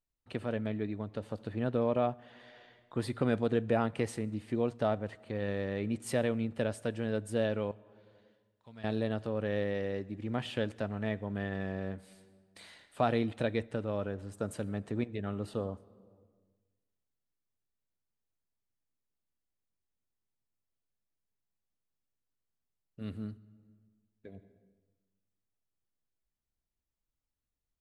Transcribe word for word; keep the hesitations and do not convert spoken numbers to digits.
anche fare meglio di quanto ha fatto fino ad ora, così come potrebbe anche essere in difficoltà perché iniziare un'intera stagione da zero come allenatore di prima scelta non è come fare il traghettatore sostanzialmente, quindi non lo so. Mhm. Sì.